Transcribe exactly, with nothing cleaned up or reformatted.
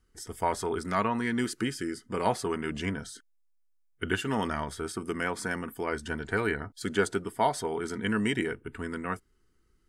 The fossil is not only a new species, but also a new genus. Additional analysis of the male salmon fly's genitalia suggested the fossil is an intermediate between the North